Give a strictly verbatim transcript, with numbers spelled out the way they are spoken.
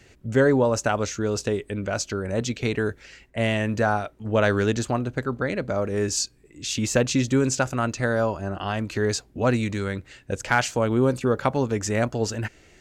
very well-established real estate investor and educator. And uh, what I really just wanted to pick her brain about is she said she's doing stuff in Ontario, and I'm curious, what are you doing that's cash flowing? We went through a couple of examples, and